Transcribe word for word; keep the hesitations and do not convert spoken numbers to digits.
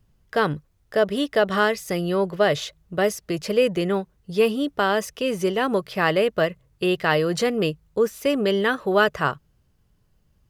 कम, कभी कभार संयोगवश, बस पिछले दिनों, यहीं पास के ज़िला मुख्यालय पर, एक आयोजन में, उससे मिलना हुआ था